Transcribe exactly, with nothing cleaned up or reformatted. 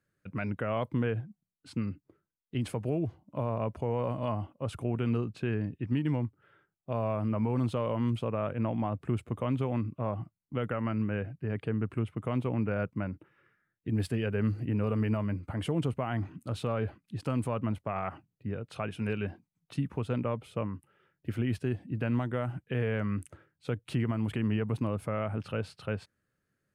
at man gør op med sådan ens forbrug og prøver at, at skrue det ned til et minimum. Og når måneden så er om, så er der enormt meget plus på kontoen. Og hvad gør man med det her kæmpe plus på kontoen? Det er, at man investerer dem i noget, der minder om en pensionsopsparing. Og så i stedet for, at man sparer de her traditionelle ti procent op, som de fleste i Danmark gør, øh, så kigger man måske mere på sådan noget fyrre, halvtreds, tres